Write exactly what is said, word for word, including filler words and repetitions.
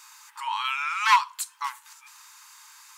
got a lot of